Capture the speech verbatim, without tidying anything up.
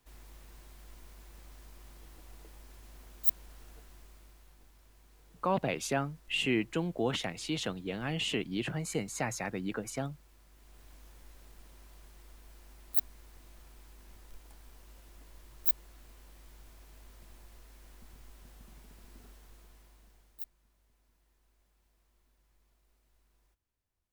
高柏乡是中国陕西省延安市宜川县下辖的一个乡。